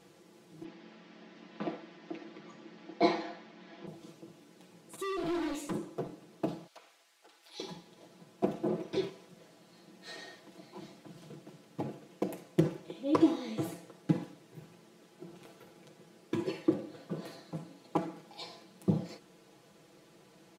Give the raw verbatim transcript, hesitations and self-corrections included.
See you guys. Hey guys.